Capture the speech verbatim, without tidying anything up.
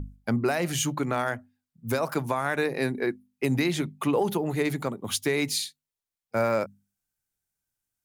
En blijven zoeken naar welke waarden. In, in deze klote omgeving kan ik nog steeds uh,